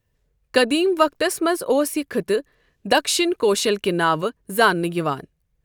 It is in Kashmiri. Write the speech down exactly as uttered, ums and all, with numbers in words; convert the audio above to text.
قدیم وقتس منٛز اوس یہِ خٕطہٕ دکشِن کوشل کہِ ناوٕ زاننہٕ یِوان۔